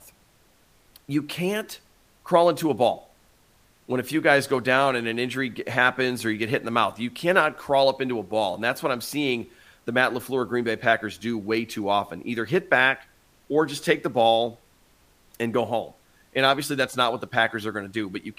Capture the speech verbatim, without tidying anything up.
you can't crawl into a ball. When a few guys go down and an injury happens or you get hit in the mouth, you cannot crawl up into a ball. And that's what I'm seeing the Matt LaFleur Green Bay Packers do way too often. Either hit back or just take the ball and go home. And obviously that's not what the Packers are going to do, but you